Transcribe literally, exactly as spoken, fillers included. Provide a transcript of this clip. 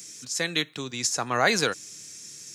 send it to the summarizer.